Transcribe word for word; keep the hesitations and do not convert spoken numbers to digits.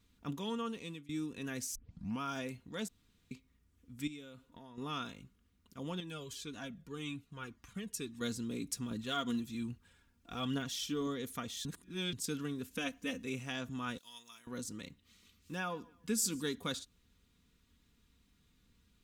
I'm going on an interview and I see my resume via online. I want to know, should I bring my printed resume to my job interview? I'm not sure if I should, considering the fact that they have my online resume. Now, this is a great question.